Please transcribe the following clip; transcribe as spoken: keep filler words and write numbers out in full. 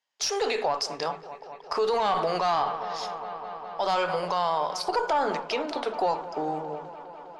충격일 것 같은데요. 그동안 뭔가 어, 나를 뭔가 속였다는 느낌도 들 것 같고